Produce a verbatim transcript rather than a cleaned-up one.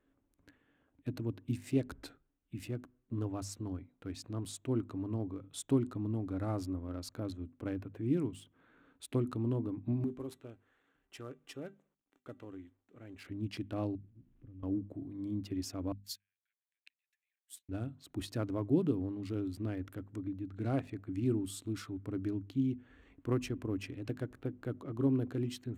Это вот эффект, эффект новостной. То есть нам столько много, столько много разного рассказывают про этот вирус, столько много... Мы просто... Человек, человек который раньше не читал про науку, не интересовался, да, спустя два года он уже знает, как выглядит график, вирус, слышал про белки и прочее, прочее. Это как-то как огромное количество